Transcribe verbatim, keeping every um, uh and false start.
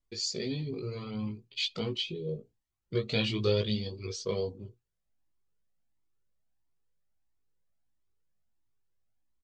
Esse na distante meio que ajudaria nessa obra.